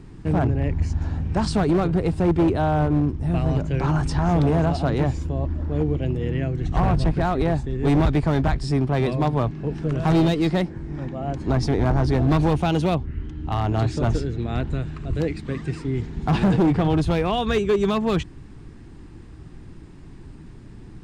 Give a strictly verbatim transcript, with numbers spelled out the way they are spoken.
And then the next. That's right. You might. If they beat um, Ballatown. Ballatown. So yeah, that's right. Yeah. Thought, well, we're in the area. I'll just. Oh, check it out. Yeah. We might be coming back to see them play against oh, Motherwell. Hopefully. How are you, mate? You okay? Not bad. Nice to meet you, man. How's it going? Motherwell fan as well. Ah, oh, nice. I nice. It was mad. I, I didn't expect to see. You come all this way. Oh, mate, you got your Motherwell.